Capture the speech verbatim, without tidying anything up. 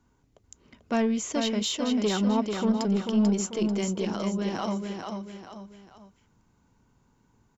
But research has shown they are more prone to making mistakes than they are aware of.